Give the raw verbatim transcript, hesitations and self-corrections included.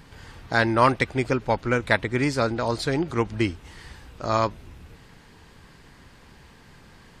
and non-technical popular categories, and also in Group D. Uh,